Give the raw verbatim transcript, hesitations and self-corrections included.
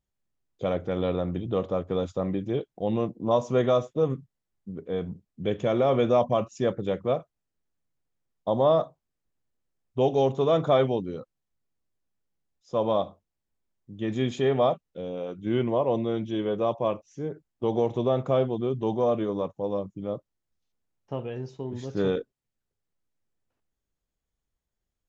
karakterlerden biri, dört arkadaştan biri. Onu Las Vegas'ta e, bekarlığa veda partisi yapacaklar. Ama Dog ortadan kayboluyor. Sabah gece şey var, e, düğün var. Ondan önce veda partisi. Dog ortadan kayboluyor. Dog'u arıyorlar falan filan. Tabii en sonunda çok İşte